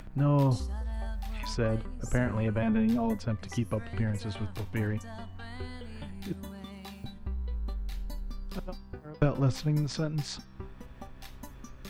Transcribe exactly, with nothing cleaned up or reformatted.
No, she said, apparently abandoning all attempt to keep up appearances with Porphyry. Without listening to the sentence.